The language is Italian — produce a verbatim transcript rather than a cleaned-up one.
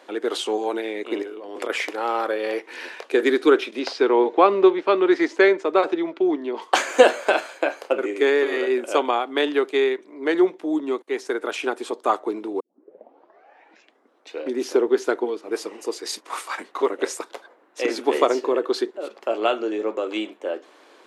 alle persone, quindi le dovevamo trascinare, che addirittura ci dissero quando vi fanno resistenza dategli un pugno, perché insomma meglio, che, meglio un pugno che essere trascinati sott'acqua in due. Certo. Mi dissero questa cosa, adesso non so se si può fare ancora questa, se e si invece, può fare ancora così. Parlando di roba vintage,